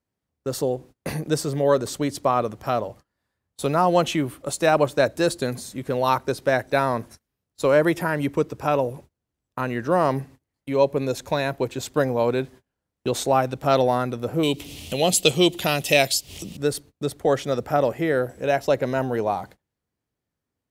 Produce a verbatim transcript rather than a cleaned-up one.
this will this is more of the sweet spot of the pedal. So now once you've established that distance, you can lock this back down. So every time you put the pedal on your drum, you open this clamp, which is spring-loaded. You'll slide the pedal onto the hoop, and once the hoop contacts this, this portion of the pedal here, it acts like a memory lock.